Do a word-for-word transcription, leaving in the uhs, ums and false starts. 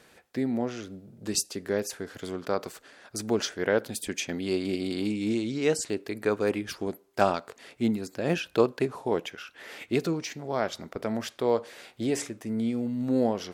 ты можешь достигать своих результатов с большей вероятностью, чем если ты говоришь вот так и не знаешь, что ты хочешь. И это очень важно, потому что если ты не можешь